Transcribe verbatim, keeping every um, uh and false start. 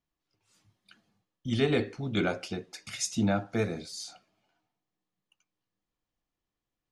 Il est l'époux de l'athlète Cristina Pérez.